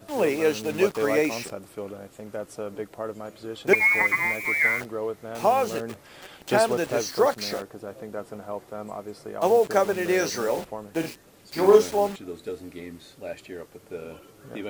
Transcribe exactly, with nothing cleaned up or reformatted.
Is the new what creation. Like outside the field. And I think that's a big part of my position is to connect with them, grow with them, and learn just what the destruction because I think that's going to help them. Obviously, of Old Covenant Israel, the Jerusalem. To those dozen games last year up with the. Yeah.